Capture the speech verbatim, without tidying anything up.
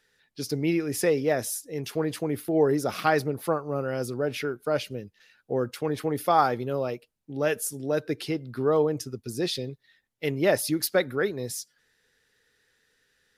just immediately say, yes, in twenty twenty-four, he's a Heisman front runner as a redshirt freshman, or twenty twenty-five, you know, like let's let the kid grow into the position. And yes, you expect greatness.